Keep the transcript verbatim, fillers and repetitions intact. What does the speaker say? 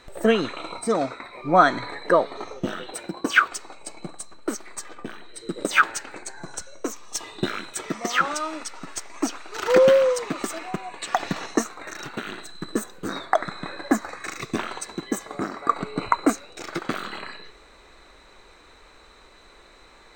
Three, two, one, go.